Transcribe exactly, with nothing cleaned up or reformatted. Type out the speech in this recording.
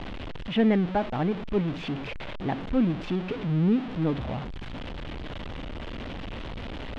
Je n'aime pas parler de politique. La politique nie nos droits.